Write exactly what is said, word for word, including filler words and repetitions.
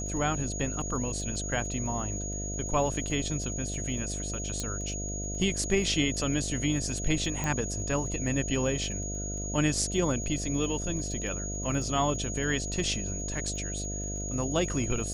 throughout has been uppermost in his crafty mind, the qualifications of Mister Venus for such a search. He expatiates on Mister Venus's patient habits and delicate manipulation, on his skill in piecing little things together, on his knowledge of various tissues and textures, on the likelihood of